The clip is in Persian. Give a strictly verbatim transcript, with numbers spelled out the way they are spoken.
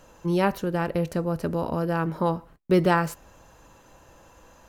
نیت رو در ارتباط با آدم‌ها به دست